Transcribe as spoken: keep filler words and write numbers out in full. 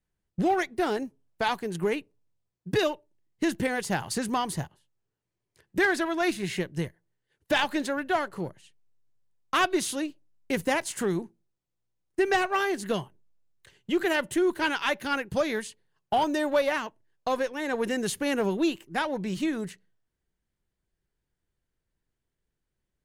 Warwick Dunn, Falcon's great, built his parents' house, his mom's house. There is a relationship there. Falcons are a dark horse. Obviously, if that's true, then Matt Ryan's gone. You can have two kind of iconic players on their way out of Atlanta within the span of a week. That would be huge.